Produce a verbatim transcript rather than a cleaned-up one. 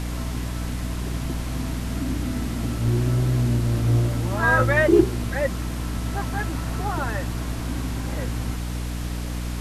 Red, red, red, what?